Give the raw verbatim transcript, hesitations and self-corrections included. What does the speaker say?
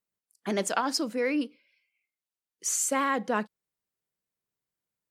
And it's also very sad documentary.